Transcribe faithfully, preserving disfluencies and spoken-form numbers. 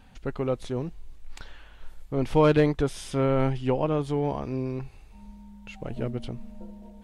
Spekulation. Wenn man vorher denkt, dass äh, Jorda so an... Speicher bitte.